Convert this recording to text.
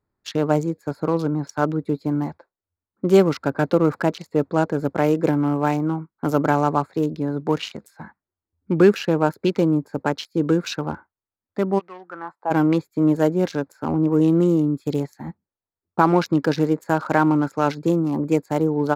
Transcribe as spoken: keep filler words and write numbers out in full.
и возиться с розами в саду тёти Нет. Девушка, которую в качестве платы за проигранную войну забрала во Фригию сборщица. Бывшая воспитанница почти бывшего. Тебо долго на старом месте не задержится, у него иные интересы. Помощника жреца храма наслаждения, где царил узаконенный